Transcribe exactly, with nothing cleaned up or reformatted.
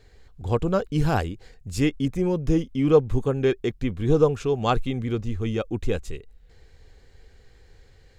ঘটনা ইহাই যে, ইতিমধ্যেই ইউরোপ ভূখণ্ডের একটি বৃহদংশ মার্কিন বিরোধী হইয়া উঠিয়াছে